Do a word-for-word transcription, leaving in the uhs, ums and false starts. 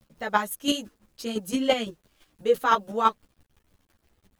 tabaskit, cengjilen, befabuak.